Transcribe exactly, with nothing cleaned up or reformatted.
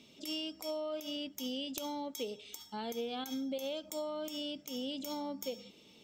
जी कोई तीजों पे, हरे अम्बे कोई तीजों पे।